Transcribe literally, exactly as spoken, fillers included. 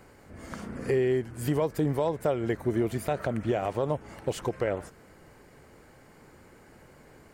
e di volta in volta le curiosità cambiavano, ho scoperto